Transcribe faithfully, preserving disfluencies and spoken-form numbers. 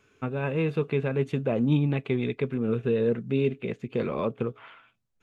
haga eso, que esa leche es dañina, que mire que primero se debe hervir, que esto y que lo otro.